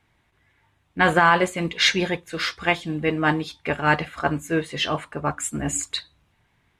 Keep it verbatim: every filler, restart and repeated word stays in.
Nasale sind schwierig zu sprechen, wenn man nicht gerade französisch aufgewachsen ist.